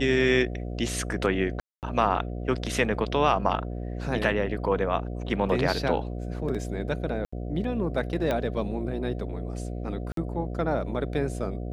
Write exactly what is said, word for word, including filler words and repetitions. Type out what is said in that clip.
いうリスクというか、まあ予期せぬことはまあ、はい、イタリア旅行ではつきものであると。そうですね。だからミラノだけであれば問題ないと思います。あの空港からマルペンサ